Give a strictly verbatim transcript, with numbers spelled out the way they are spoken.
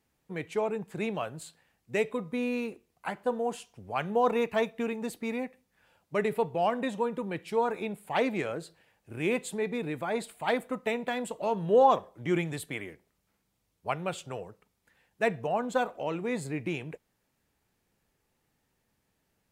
mature in three months, there could be at the most one more rate hike during this period. But if a bond is going to mature in five years, rates may be revised five to ten times or more during this period. One must note that bonds are always redeemed